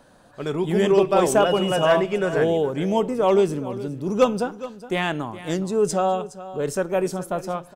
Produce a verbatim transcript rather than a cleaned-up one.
अनि रुकुम रोल्पा पैसा पनि जाने कि नजाने हो रिमोट इज अलवेज रिमोट जुन दुर्गम छ त्यहाँ न एनजिओ छ गैर सरकारी संस्था छ